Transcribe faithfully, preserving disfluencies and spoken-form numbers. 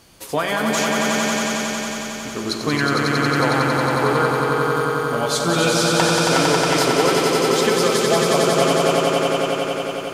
Flange. If it was cleaner, we could go further. And we'll screw this down to a piece of wood, which gives us one